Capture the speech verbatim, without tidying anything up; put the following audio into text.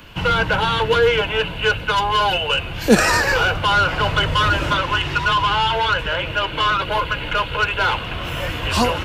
Side the highway and it's just a rolling. That fire's gonna be burning for at least another hour, and there ain't no fire department to come put it out. It's Ho gonna